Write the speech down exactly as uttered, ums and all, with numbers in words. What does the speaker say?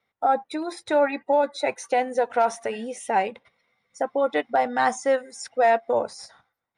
A two-story porch extends across the east side, supported by massive square posts.